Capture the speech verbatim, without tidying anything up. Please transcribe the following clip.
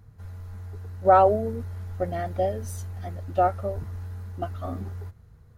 Raul Fernandez and Darko Macan.